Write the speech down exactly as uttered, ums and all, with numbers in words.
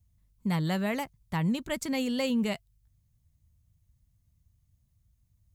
நல்ல வேளை தண்ணி பிரச்சனை இல்ல இங்க.